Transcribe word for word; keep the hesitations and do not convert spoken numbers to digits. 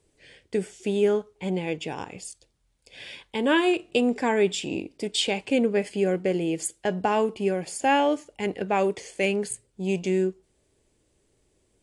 to feel energized. And I encourage you to check in with your beliefs about yourself and about things you do